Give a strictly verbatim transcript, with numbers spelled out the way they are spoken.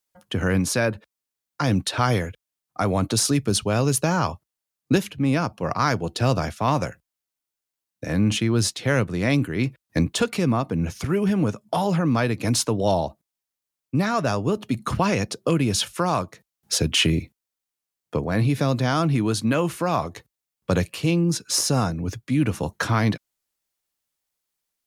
to her and said, I am tired. I want to sleep as well as thou. Lift me up, or I will tell thy father. Then she was terribly angry, and took him up and threw him with all her might against the wall. Now thou wilt be quiet, odious frog, said she. But when he fell down, he was no frog, but a king's son with beautiful, kind eyes.